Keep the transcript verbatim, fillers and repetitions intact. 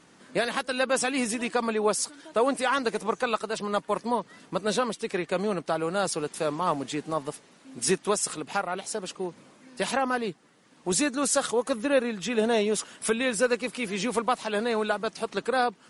يعني حتى اللي لاباس عليه يزيد يكمل يوسخ. تو انت عندك تبارك الله قداش من ابورتمون، ما تنجمش تكري كاميون بتاع الوناس ولا تفاهم معاهم وتجي تنظف تزيد توسخ البحر على حساب شكون؟ حرام عليه. وزيد له سخ وقت الذراري الجيل هنا يسخ في الليل زاد كيف كيف يجيو في البطحه لهنا واللعبات تحط لك راب